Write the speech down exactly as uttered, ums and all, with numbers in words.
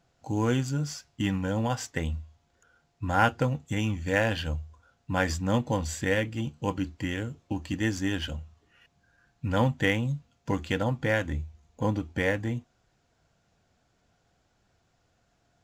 coisas e não as têm. Matam e invejam, mas não conseguem obter o que desejam. Não têm porque não pedem. Quando pedem,